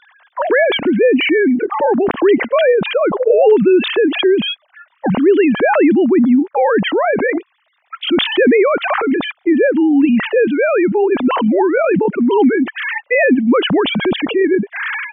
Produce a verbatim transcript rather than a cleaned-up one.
All the sensors are really valuable when you are driving. So semi-autonomous is at least as valuable, if not more valuable at the moment, and much more sophisticated.